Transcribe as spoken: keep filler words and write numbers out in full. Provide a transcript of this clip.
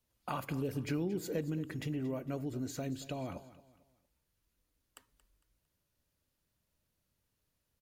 After the death of Jules, Edmund continued to write novels in the same style.